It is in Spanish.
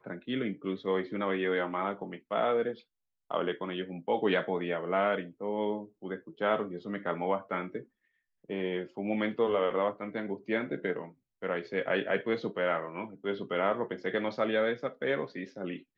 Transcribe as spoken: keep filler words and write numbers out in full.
tranquilo, incluso hice una videollamada con mis padres, hablé con ellos un poco, ya podía hablar y todo, pude escucharlos y eso me calmó bastante. Eh, fue un momento, la verdad, bastante angustiante, pero, pero ahí, se, ahí, ahí pude superarlo, ¿no? Ahí pude superarlo, pensé que no salía de esa, pero sí salí.